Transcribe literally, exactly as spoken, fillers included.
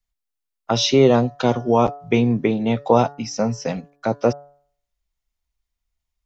Hasieran kargua behin-behinekoa izan zen, katastrofaren ondorioz.